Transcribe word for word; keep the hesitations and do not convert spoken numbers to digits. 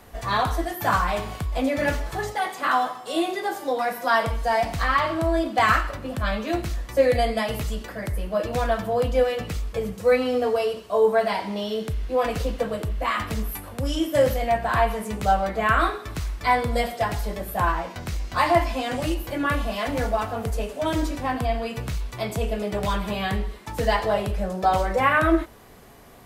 out to the side, and you're gonna push that towel into the floor, slide it diagonally back behind you, so you're in a nice deep curtsy. What you wanna avoid doing is bringing the weight over that knee. You wanna keep the weight back and squeeze those inner thighs as you lower down and lift up to the side. I have hand weights in my hand. You're welcome to take one two pound hand weight and take them into one hand, so that way you can lower down